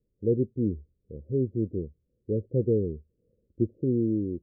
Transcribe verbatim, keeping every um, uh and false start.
Let It Be, Hey Jude, Yesterday, 빅쓰리